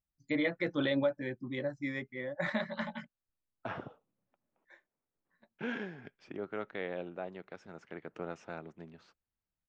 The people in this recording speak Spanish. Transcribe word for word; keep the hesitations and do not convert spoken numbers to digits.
Querías que tu lengua te detuviera así de que... Sí, yo creo que el daño que hacen las caricaturas a los niños.